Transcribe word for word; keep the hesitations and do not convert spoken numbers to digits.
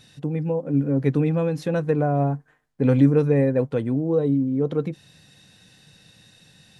tú mismo, lo que tú misma mencionas de la, de los libros de, de autoayuda y otro tipo